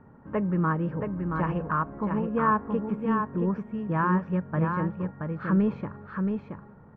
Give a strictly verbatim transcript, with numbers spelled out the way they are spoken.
तक बीमारी हो, चाहे आपको हो या आपके किसी दोस्त, यार या परिजन, हमेशा हमेशा